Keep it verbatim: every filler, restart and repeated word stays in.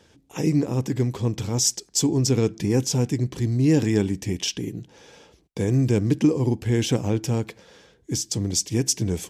eigenartigem Kontrast zu unserer derzeitigen Primärrealität stehen. Denn der mitteleuropäische Alltag ist zumindest jetzt in der